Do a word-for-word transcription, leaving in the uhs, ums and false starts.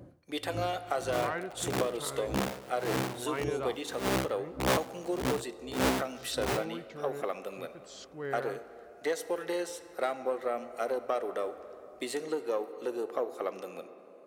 बिथाङा आजाद, सुपार रुस्तम आरो जुगनू बायदि सावथुनफोराव फावखुंगुर अजितनि दुथां फिसाज्लानि फाव खालामदोंमोन आरो देश परदेश, राम बलराम आरो बारूदआव बिजों लोगोआव लोगो फाव खालामदोंमोन।